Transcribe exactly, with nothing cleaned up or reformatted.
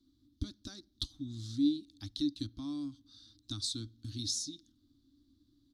peut-être trouver à quelque part dans ce récit